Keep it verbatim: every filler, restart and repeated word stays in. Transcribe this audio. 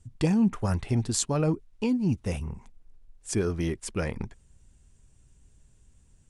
don't want him to swallow anything," Sylvie explained.